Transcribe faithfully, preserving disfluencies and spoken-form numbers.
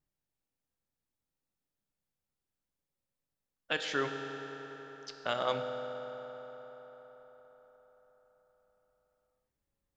That's true. Um,